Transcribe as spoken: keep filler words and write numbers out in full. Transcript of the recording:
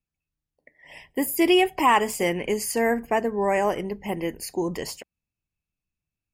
The City of Pattison is served by the Royal Independent School District.